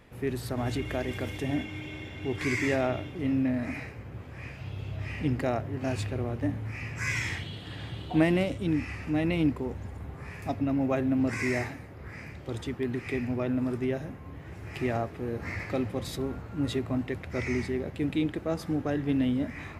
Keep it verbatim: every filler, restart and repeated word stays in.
फिर सामाजिक कार्य करते हैं, वो कृपया इन इनका इलाज करवा दें। मैंने इन मैंने इनको अपना मोबाइल नंबर दिया है, पर्ची पे लिख के मोबाइल नंबर दिया है कि आप कल परसों मुझे कांटेक्ट कर लीजिएगा, क्योंकि इनके पास मोबाइल भी नहीं है